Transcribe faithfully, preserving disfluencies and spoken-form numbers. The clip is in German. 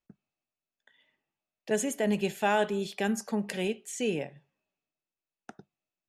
Das ist eine Gefahr, die ich ganz konkret sehe.